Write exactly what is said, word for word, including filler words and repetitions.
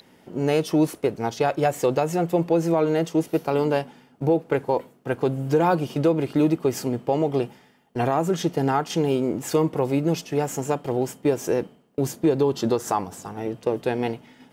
neću uspjeti. Znači, ja, ja se odazivam tvom pozivu, ali neću uspjeti, ali onda je Bog preko, preko dragih i dobrih ljudi koji su mi pomogli na različite načine i svojom providnošću ja sam zapravo uspio, se, uspio doći do samostana i to, to je meni